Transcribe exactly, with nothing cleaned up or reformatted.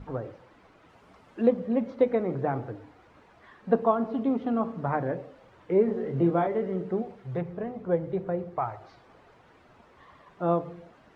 wise. Let, let's take an example. The Constitution of Bharat is divided into different twenty-five parts. Uh,